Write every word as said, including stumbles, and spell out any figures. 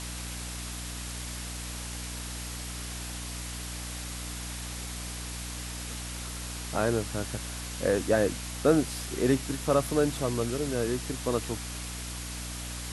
Aynen kanka. Ee, yani ben elektrik tarafından hiç anlamıyorum ya. Elektrik bana çok